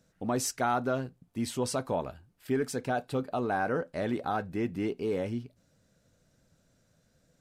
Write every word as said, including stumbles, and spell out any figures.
uma escada de sua sacola. Felix the cat took a ladder, L A D D E R.